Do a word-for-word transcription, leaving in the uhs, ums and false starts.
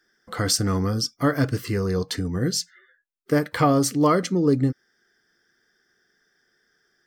Carcinomas are epithelial tumors that cause large malignant